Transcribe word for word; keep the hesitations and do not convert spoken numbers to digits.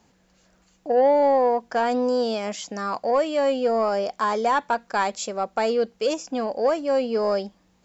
О, конечно, ой-ой-ой, а-ля Покачева поют песню ой-ой-ой.